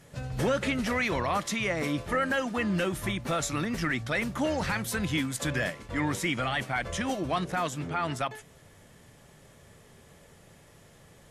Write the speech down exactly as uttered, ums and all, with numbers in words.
Work injury or R T A? For a no-win, no-fee personal injury claim, call Hampson Hughes today. You'll receive an iPad two or one thousand pounds up